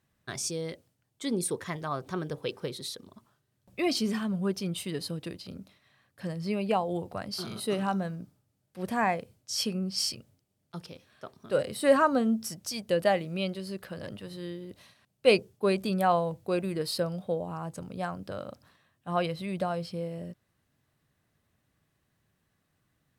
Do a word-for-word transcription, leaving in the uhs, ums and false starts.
哪些？就是你所看到的他们的回馈是什么？因为其实他们会进去的时候就已经可能是因为药物的关系、嗯、所以他们不太清醒。 OK 懂。对，所以他们只记得在里面就是可能就是被规定要规律的生活啊怎么样的，然后也是遇到一些